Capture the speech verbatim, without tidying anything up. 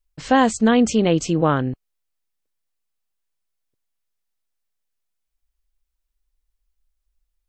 first nineteen eighty-one.